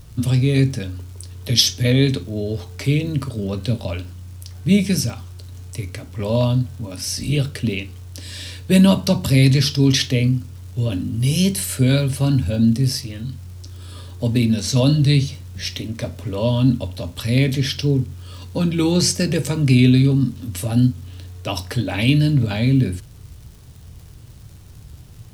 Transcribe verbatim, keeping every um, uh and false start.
Variëte. Det spielt auch keine große Rolle. Wie gesagt, der Kaplan war sehr klein. Wenn er auf der Predigtstuhl steng, war nicht viel von ihm zu sehen. Ob eine Sonntag steng Kaplan auf der Predigtstuhl und loste das Evangelium von der kleinen Weile